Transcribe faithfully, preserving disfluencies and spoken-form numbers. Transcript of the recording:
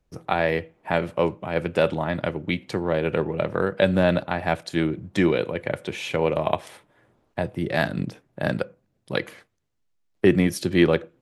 I have a I have a deadline. I have a week to write it or whatever, and then I have to do it. Like I have to show it off at the end, and like it needs to be like